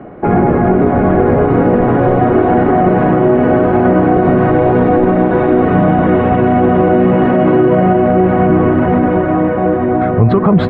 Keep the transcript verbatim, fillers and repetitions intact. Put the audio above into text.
Und so kommst